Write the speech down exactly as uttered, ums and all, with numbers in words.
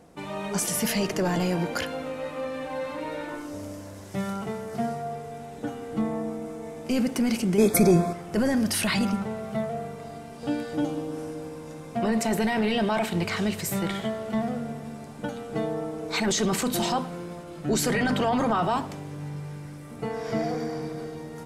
اصل سيف هيكتب عليا بكره. ايه يا بنت مالك اتضايقتي ليه؟ ده بدل ما تفرحي لي. ما انت عايزاني اعمل ايه لما اعرف انك حامل في السر؟ احنا مش المفروض صحاب وسرنا طول عمره مع بعض؟